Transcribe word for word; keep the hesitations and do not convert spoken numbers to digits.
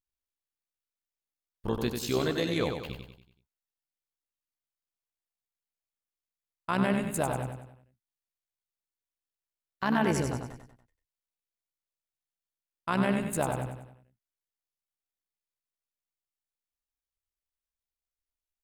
Protezione degli occhi. Analizzare. Analyzovat. Analizzare.